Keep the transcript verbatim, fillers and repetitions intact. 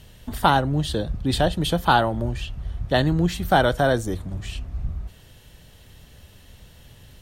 فرموشه، ریشش میشه فراموش، یعنی موشی فراتر از یک موش.